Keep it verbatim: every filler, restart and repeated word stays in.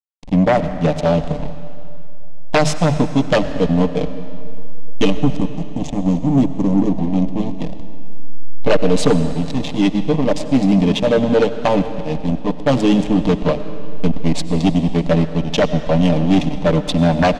schimbarea viața altora. Asta a făcut Alfred Nobel. El a fost ocusul lumii prologului într-un Fratele său Moise și editorul a scris din greșeală numele Alfred într-o frază insultătoare pentru explozibilii pe care îi producea compania lui și care obținea mari